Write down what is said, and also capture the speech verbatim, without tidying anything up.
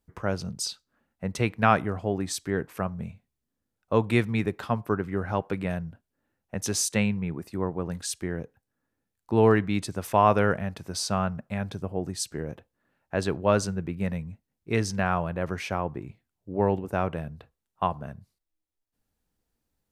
presence, and take not your Holy Spirit from me. O give me the comfort of your help again, and sustain me with your willing spirit. Glory be to the Father, and to the Son, and to the Holy Spirit, as it was in the beginning, is now, and ever shall be, world without end. Amen.